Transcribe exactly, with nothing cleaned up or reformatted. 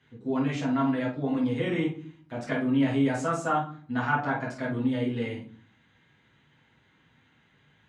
kuonesha namna ya kuwa mwenye heri katika dunia hii ya sasa na hata katika dunia ile